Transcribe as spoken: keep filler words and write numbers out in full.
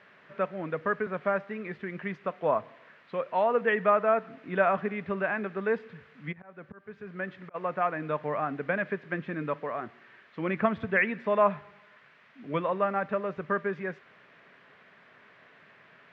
The purpose of fasting is to increase taqwa. So all of the ibadat, ila akhiri, till the end of the list, we have the purposes mentioned by Allah Ta'ala in the Quran, the benefits mentioned in the Quran. So when it comes to the Eid Salah, will Allah not tell us the purpose? Yes.